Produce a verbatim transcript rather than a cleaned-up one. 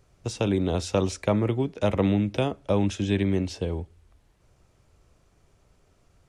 La Salina Salscàmergut es remunta a un suggeriment seu.